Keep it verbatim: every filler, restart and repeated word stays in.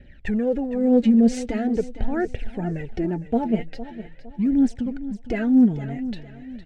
To know the world, you must stand apart from it and above it. You must look down on it.